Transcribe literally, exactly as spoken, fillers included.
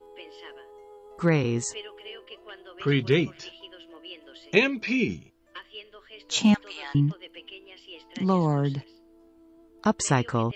Pensaba. Graze. Pero creo que cuando ves predate. Tejidos moviéndose, M P. Haciendo gestos champion. De pequeñas y Lord. Upcycle.